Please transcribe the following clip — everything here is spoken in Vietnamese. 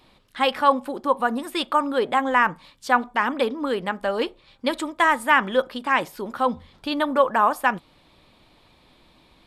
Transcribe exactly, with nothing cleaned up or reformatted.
hay không phụ thuộc vào những gì con người đang làm trong tám đến mười năm tới. Nếu chúng ta giảm lượng khí thải xuống không, thì nồng độ đó giảm.